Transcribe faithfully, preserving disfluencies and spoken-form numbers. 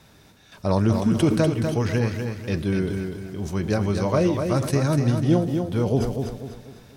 Alors le Alors, coût le total coût du projet est de, ouvrez bien vos oreilles, vingt et un millions d'euros.